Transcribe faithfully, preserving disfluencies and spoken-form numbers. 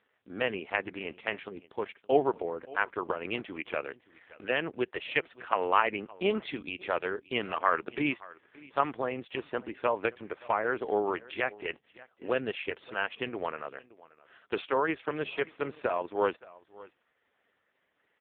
Many had to be intentionally pushed overboard after running into each other. Then, with the ships colliding into each other in the heart of the beast, some planes just simply fell victim to fires or were ejected when the ships smashed into one another. The stories from the ships themselves were as